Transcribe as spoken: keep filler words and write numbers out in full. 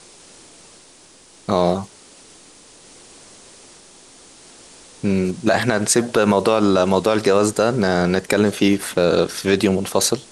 اه. مم. لا، احنا هنسيب موضوع ال- موضوع الجواز ده ن- نتكلم فيه في في فيديو منفصل.